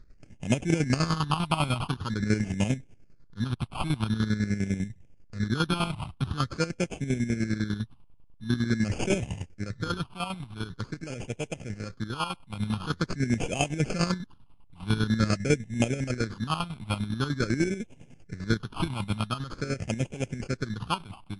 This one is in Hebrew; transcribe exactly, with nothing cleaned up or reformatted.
אמרתי להם, מה הבעיה שלך לנהל זמן? אני אומר, תקשיב, אני לא יודע איך לעצר את עצמי מלמשך לטלפון ופשוט לרשתות החברתיות, ואני מנסה את עצמי לשאב לשם ומאבד מלא מלא זמן, ואני לא יעיל, ותקשיב, הבן אדם עושה חמשת אלפים שקל בחודש, כאילו